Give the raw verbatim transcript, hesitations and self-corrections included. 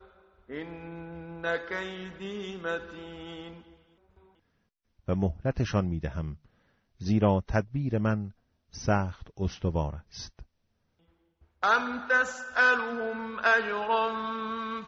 إن كيدي متين. و مهلتشان میدهم زیرا تدبیر من سخت استوار است. ام تسألهم اجرا